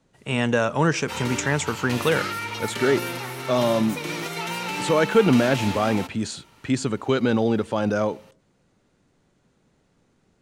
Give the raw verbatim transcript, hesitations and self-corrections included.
and uh, ownership can be transferred free and clear. That's great. Um, so I couldn't imagine buying a piece piece of equipment only to find out